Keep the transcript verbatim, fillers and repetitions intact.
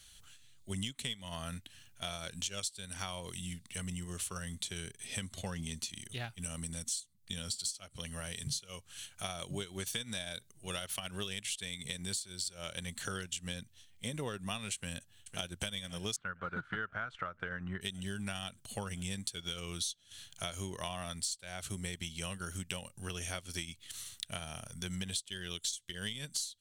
when you came on, uh, Justin, how you, I mean, you were referring to him pouring into you. Yeah. You know, I mean, that's, you know, it's discipling, right? And so uh, w- within that, what I find really interesting, and this is uh, an encouragement and or admonishment, uh, depending on the listener, but if you're a pastor out there and you're and you're not pouring into those uh, who are on staff, who may be younger, who don't really have the uh, the ministerial experience,